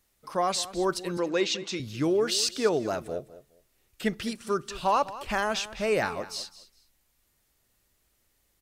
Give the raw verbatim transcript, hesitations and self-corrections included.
across sports in relation to your skill level, compete for top cash payouts,